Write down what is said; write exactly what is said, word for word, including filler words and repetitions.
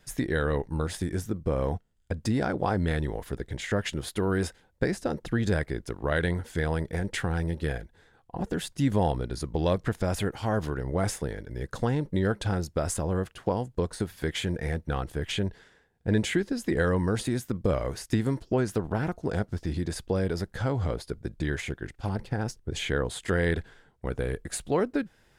is the arrow, mercy is the bow, a D I Y manual for the construction of stories based on three decades of writing, failing, and trying again. Author Steve Almond is a beloved professor at Harvard and Wesleyan and the acclaimed New York Times bestseller of twelve books of fiction and nonfiction. And in Truth is the Arrow, Mercy is the Bow, Steve employs the radical empathy he displayed as a co-host of the Dear Sugars podcast with Cheryl Strayed, where they explored the